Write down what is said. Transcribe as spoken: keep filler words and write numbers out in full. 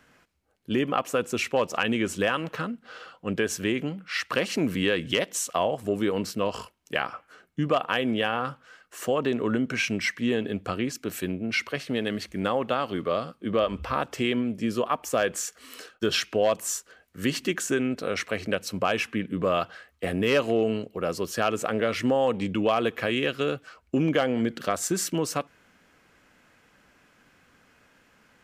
Leben abseits des Sports einiges lernen kann. Und deswegen sprechen wir jetzt auch, wo wir uns noch ja, über ein Jahr vor den Olympischen Spielen in Paris befinden, sprechen wir nämlich genau darüber, über ein paar Themen, die so abseits des Sports wichtig sind, äh, sprechen da zum Beispiel über Ernährung oder soziales Engagement, die duale Karriere, Umgang mit Rassismus hat